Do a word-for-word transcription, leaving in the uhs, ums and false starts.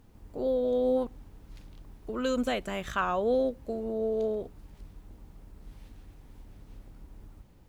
กูกูลืมใส่ใจเขากู